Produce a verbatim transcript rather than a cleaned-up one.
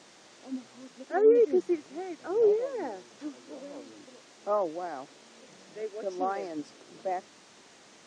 Oh, yeah, because its head. Oh, yeah. Oh, wow. The lion's back